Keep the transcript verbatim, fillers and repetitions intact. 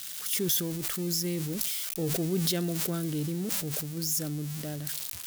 kukyusa obutuuze bwe okubuggya mu ggwanga erimu okubuzza mu ddala.